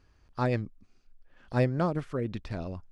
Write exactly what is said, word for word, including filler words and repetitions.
I am, I am not afraid to tell.